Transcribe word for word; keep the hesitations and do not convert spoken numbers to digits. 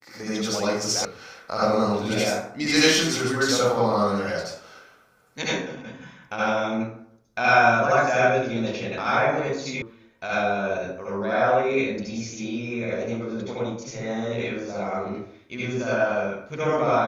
They just like the sound. I don't know. Yeah. Musicians, there's weird stuff going on in their heads. um, uh, Black Sabbath, you mentioned. I went to uh, a rally in D C. I think it was in twenty ten. It was um, it was uh, put on by